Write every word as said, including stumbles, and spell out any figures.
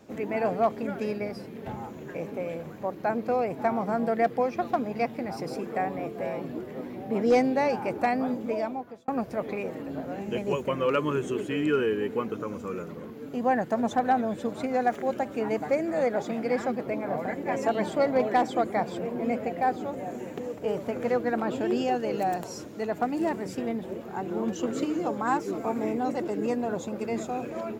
Primeros dos quintiles, este, por tanto estamos dándole apoyo a familias que necesitan este, vivienda y que están, digamos, que son nuestros clientes, ¿verdad? Cu cuando hablamos de subsidio, ¿de, de cuánto estamos hablando? Y bueno, estamos hablando de un subsidio a la cuota que depende de los ingresos que tenga la familia, se resuelve caso a caso. En este caso, este, creo que la mayoría de las, de las familias reciben algún subsidio, más o menos, dependiendo de los ingresos